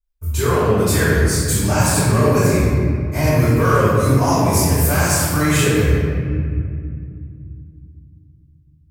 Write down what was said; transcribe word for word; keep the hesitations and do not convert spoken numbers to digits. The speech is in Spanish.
Durable materials to last and grow with you. And with Burrow, you always get fast, free shipping.